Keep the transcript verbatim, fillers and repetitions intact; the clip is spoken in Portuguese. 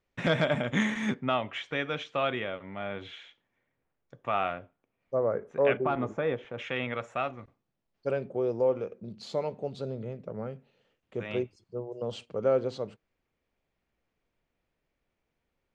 Não, gostei da história, mas epá, Está bem. epá, não Olha, sei, ach- achei engraçado. tranquilo, olha, só não contes a ninguém também, que é para Sim. isso não se espalhar, já sabes